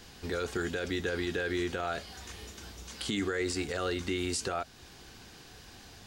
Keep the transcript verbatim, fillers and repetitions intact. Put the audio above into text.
Go through w w w dot q razy leds dot com